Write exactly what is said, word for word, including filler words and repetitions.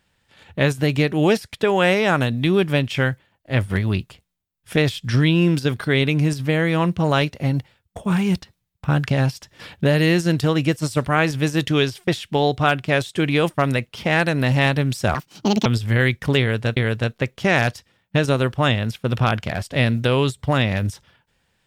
as they get whisked away on a new adventure every week. Fish dreams of creating his very own polite and quiet podcast. That is, until he gets a surprise visit to his Fishbowl podcast studio from the Cat in the Hat himself. It becomes very clear that, that the cat has other plans for the podcast, and those plans